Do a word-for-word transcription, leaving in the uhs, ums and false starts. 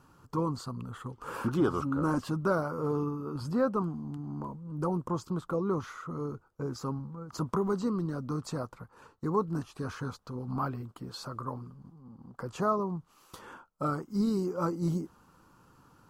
Это он сам нашел. Дедушка. Значит, да, с дедом, да он просто мне сказал: Леш, сам, проводи меня до театра. И вот, значит, я шествовал маленький с огромным Качаловым. И, и